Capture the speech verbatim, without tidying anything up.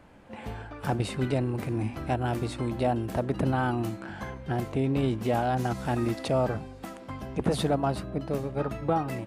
habis hujan mungkin nih, karena habis hujan. Tapi tenang, nanti nih jalan akan dicor. Kita sudah masuk pintu gerbang nih.